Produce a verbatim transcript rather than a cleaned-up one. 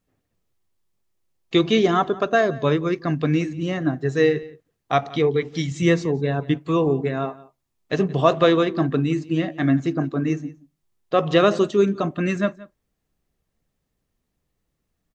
क्योंकि यहाँ पे पता है बड़ी बड़ी कंपनीज भी है ना, जैसे आपकी हो गई टीसीएस हो गया, विप्रो हो गया, ऐसे बहुत बड़ी बड़ी कंपनीज भी हैं, एमएनसी कंपनीज हैं। तो आप जरा सोचो इन कंपनीज में।